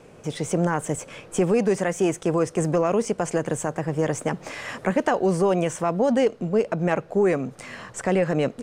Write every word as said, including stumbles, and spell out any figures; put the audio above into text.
две тысячи семнадцать. Ці выйдуць расійскія войскі з Беларусі пасля трыццатага верасня. Пра гэта ў зоне свабоды мы абмяркуем з калегамі.